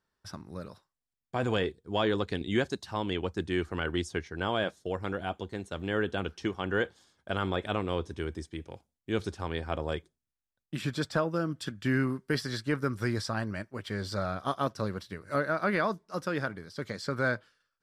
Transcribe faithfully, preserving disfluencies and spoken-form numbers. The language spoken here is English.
something little. By the way, while you're looking, you have to tell me what to do for my researcher. Now I have four hundred applicants. I've narrowed it down to two hundred, and I'm like, I don't know what to do with these people. You have to tell me how to like. You should just tell them to do, basically just give them the assignment, which is, uh, I'll, I'll tell you what to do. Okay, I'll I'll tell you how to do this. Okay, so the